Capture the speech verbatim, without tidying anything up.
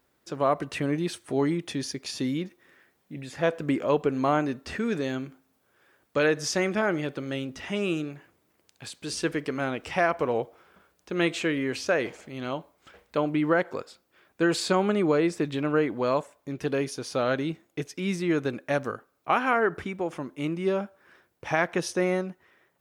of opportunities for you to succeed. You just have to be open-minded to them. But at the same time, you have to maintain a specific amount of capital to make sure you're safe, you know? Don't be reckless. There's so many ways to generate wealth in today's society. It's easier than ever. I hired people from India, Pakistan,